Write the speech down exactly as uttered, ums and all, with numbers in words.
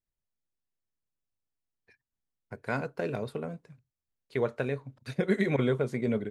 Acá está helado solamente. Que igual está lejos. Vivimos lejos, así que no creo.